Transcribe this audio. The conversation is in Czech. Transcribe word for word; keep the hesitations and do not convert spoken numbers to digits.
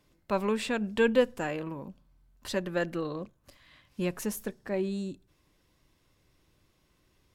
Pavluša do detailu předvedl, jak se strkají